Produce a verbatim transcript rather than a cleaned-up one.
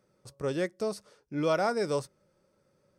proyectos lo hará de dos